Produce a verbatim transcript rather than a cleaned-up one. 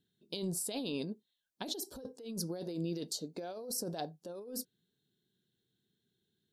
insane. I just put things where they needed to go so that those